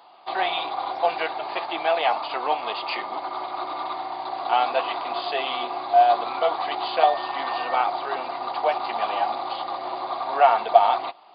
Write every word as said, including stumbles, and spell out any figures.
three hundred fifty milliamps to run this tube, and as you can see, uh, the motor itself uses about three hundred twenty milliamps round about.